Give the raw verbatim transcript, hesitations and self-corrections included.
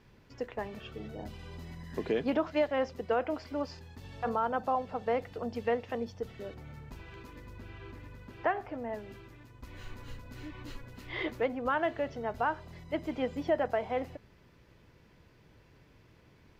müsste klein geschrieben werden. Okay. Jedoch wäre es bedeutungslos, wenn der Mana-Baum verwelkt und die Welt vernichtet wird. Danke, Mary. Wenn die Mana-Göttin erwacht, wird sie dir sicher dabei helfen,